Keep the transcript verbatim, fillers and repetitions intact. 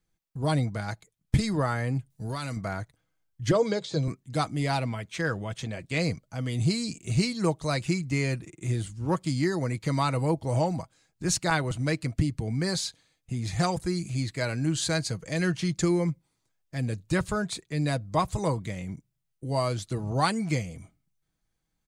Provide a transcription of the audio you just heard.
running back, P. Ryan, running back. Joe Mixon got me out of my chair watching that game. I mean, he he looked like he did his rookie year when he came out of Oklahoma. This guy was making people miss. He's healthy. He's got a new sense of energy to him. And the difference in that Buffalo game was the run game.